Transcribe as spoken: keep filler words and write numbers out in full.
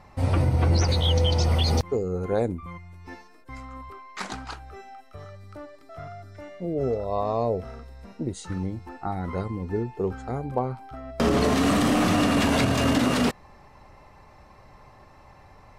Keren. Wow, di sini ada mobil truk sampah.